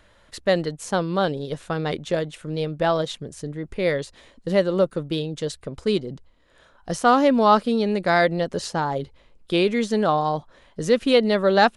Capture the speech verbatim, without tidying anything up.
expended some money, if I might judge from the embellishments and repairs that had the look of being just completed. I saw him walking in the garden at the side, gaiters and all, as if he had never left